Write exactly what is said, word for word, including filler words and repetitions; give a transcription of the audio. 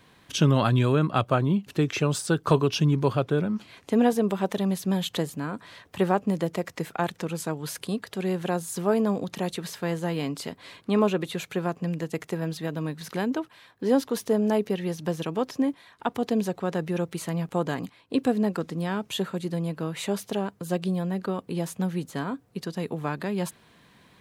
Czyną aniołem, a pani w tej książce kogo czyni bohaterem? Tym razem bohaterem jest mężczyzna, prywatny detektyw Artur Załuski, który wraz z wojną utracił swoje zajęcie. Nie może być już prywatnym detektywem z wiadomych względów, w związku z tym najpierw jest bezrobotny, a potem zakłada biuro pisania podań. I pewnego dnia przychodzi do niego siostra zaginionego jasnowidza, i tutaj uwaga, jas...